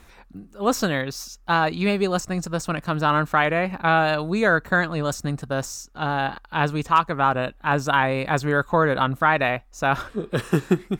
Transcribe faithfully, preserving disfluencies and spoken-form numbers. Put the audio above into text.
Listeners, uh, you may be listening to this when it comes out on Friday. Uh, we are currently listening to this uh, as we talk about it, as I as we record it on Friday. So